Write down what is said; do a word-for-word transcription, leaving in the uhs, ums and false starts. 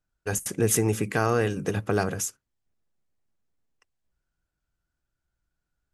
las- el significado del- de las palabras.